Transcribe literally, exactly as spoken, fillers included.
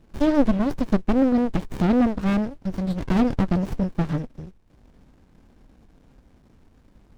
Deren gelöste Verbindungen durch Zellmembranen und sind in allen Organismen vorhanden.